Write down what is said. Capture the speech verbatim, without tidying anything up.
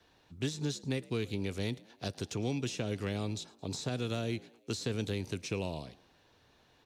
business networking event at the Toowoomba Showgrounds on Saturday, the seventeenth of July.